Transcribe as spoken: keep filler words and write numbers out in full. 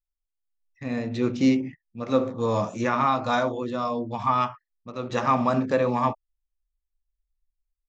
हैं जो कि मतलब अ, यहाँ गायब हो जाओ, वहाँ मतलब जहाँ मन करे वहां